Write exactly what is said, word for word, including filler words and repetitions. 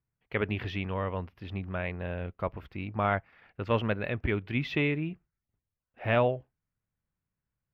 Ik heb het niet gezien hoor, want het is niet mijn uh, cup of tea. Maar dat was met een N P O drie serie. Hel.